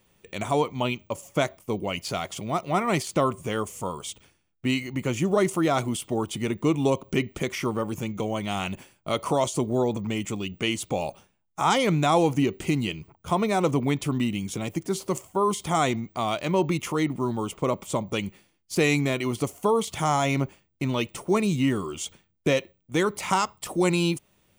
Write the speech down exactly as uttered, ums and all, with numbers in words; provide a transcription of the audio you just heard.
and how it might affect the White Sox. So why, why don't I start there first? Be, because you write for Yahoo Sports, you get a good look, big picture of everything going on across the world of Major League Baseball. I am now of the opinion, coming out of the winter meetings, and I think this is the first time uh, M L B Trade Rumors put up something saying that it was the first time in like twenty years that their top twenty